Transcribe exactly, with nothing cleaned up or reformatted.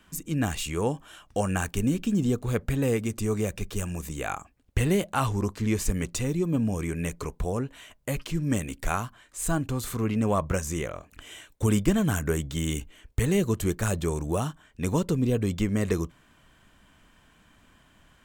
Inacio onake nĩ ikinyirie kuhe Pele gĩtĩo gĩake kĩa mũthia. Pele ahurukirio Cementerio Memorial Necropole Ecumenica Santos bũrũri-inĩ wa Brazil. Kũringana na andũ aingĩ, Pele gũtuĩka njorua nĩ gwatũmire andũ aingĩ mende